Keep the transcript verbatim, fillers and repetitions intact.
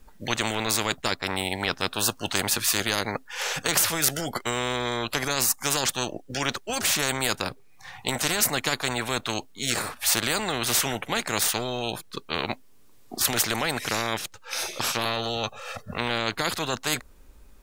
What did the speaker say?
будем его называть так, а не мета, а то запутаемся все реально. Экс-Facebook, э, когда сказал, что будет общая мета, интересно, как они в эту их вселенную засунут Microsoft, э, в смысле Minecraft, Halo, э, как туда Take